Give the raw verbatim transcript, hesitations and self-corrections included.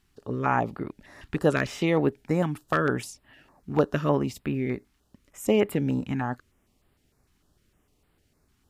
live group, because I share with them first what the Holy Spirit said to me in our